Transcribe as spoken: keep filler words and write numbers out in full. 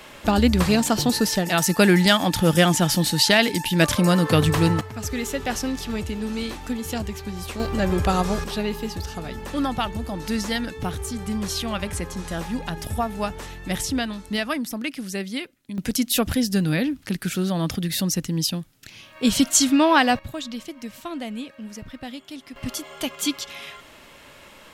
Parler de réinsertion sociale. Alors c'est quoi le lien entre réinsertion sociale et puis matrimoine au cœur du Glone ? Parce que les sept personnes qui ont été nommées commissaires d'exposition n'avaient auparavant jamais fait ce travail. On en parle donc en deuxième partie d'émission avec cette interview à trois voix. Merci Manon. Mais avant, il me semblait que vous aviez une petite surprise de Noël, quelque chose en introduction de cette émission. Effectivement, à l'approche des fêtes de fin d'année, on vous a préparé quelques petites tactiques